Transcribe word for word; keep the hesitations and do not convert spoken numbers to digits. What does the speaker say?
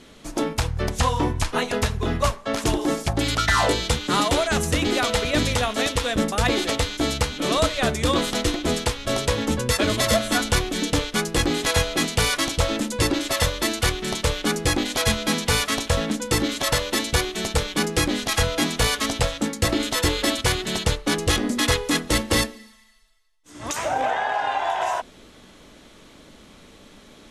Gozo, ay yo tengo un gozo. Ahora sí cambié mi lamento en baile. Gloria a Dios. Pero con fuerza.